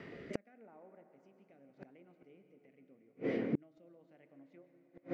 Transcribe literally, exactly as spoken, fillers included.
Destacar la obra específica de los galenos de este territorio. No solo se reconoció